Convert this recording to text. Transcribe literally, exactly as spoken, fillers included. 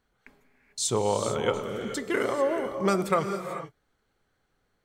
Så jag tycker, ja, men fram...